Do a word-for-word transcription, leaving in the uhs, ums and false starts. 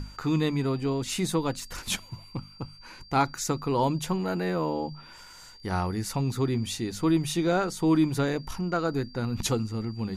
그네 미로죠. 시소같이 타죠. 다크서클 엄청나네요. 야, 우리 성소림 씨, 소림 씨가 소림사의 판다가 됐다는 전설을 보내주셨습니다.